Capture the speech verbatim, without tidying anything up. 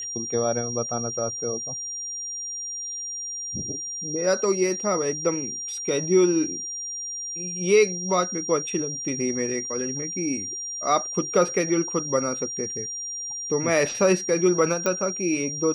School के बारे में बताना चाहते हो तो। मेरा तो ये था एकदम स्केड्यूल। ये एक बात मेरे को अच्छी लगती थी मेरे कॉलेज में कि आप खुद का स्केड्यूल खुद बना सकते थे। तो मैं ऐसा स्केड्यूल बनाता था कि एक दो